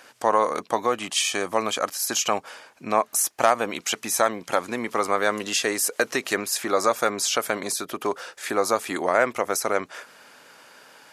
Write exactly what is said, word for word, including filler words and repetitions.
pogodzić wolność artystyczną no, z prawem i przepisami prawnymi. Porozmawiamy dzisiaj z etykiem, z filozofem, z szefem Instytutu Filozofii U A M, profesorem